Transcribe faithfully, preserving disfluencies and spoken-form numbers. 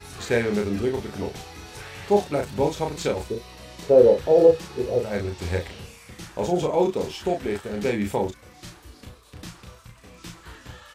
zijn we met een druk op de knop. Toch blijft de boodschap hetzelfde. Vrijwel alles is uiteindelijk te hacken. Als onze auto's, stoplichten en babyfoons